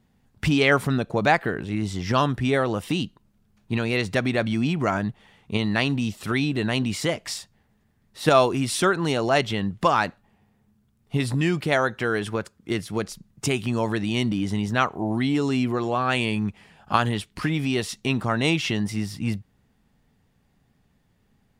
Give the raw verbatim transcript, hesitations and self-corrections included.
Pierre from the Quebecers. He's Jean-Pierre Lafitte. You know, he had his W W E run in ninety-three to ninety-six. So he's certainly a legend, but his new character is what is what's taking over the indies, and he's not really relying on his previous incarnations. He's he's